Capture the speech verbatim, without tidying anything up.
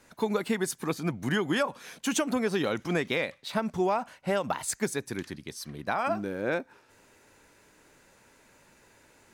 콩과 케이비에스 플러스는 무료고요. 추첨 통해서 열 분에게 샴푸와 헤어 마스크 세트를 드리겠습니다. 네.